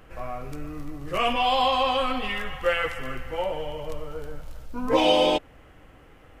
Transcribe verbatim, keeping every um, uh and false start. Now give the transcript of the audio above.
Come on, you barefoot boy. Roll.